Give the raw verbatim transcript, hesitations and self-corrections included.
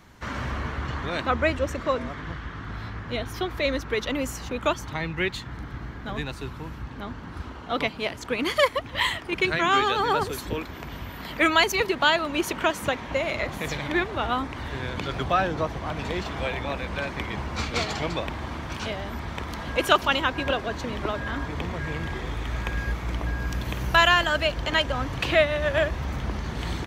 Where? That bridge, what's it called? Yeah, some famous bridge. Anyways, should we cross? Time Bridge? No. I think that's what it's called. No. Okay, yeah, it's green. You can Time cross. Bridge, I think that's what it's called. It reminds me of Dubai when we used to cross like this. Remember? Yeah, the Dubai has got some animation going on in there, thinking. Yeah. Remember? Yeah. It's so funny how people are watching me vlog now. But I love it and I don't care.